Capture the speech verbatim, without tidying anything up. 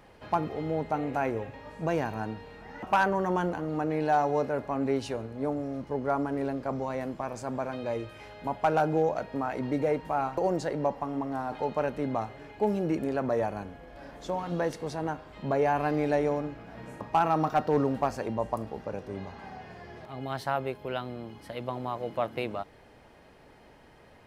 Pag umutang tayo, bayaran. Paano naman ang Manila Water Foundation, yung programa nilang kabuhayan para sa barangay, mapalago at maibigay pa doon sa iba pang mga kooperatiba kung hindi nila bayaran? So, ang advice ko sana, bayaran nila yon para makatulong pa sa iba pang kooperatiba. Ang masabi ko lang sa ibang mga kooperatiba,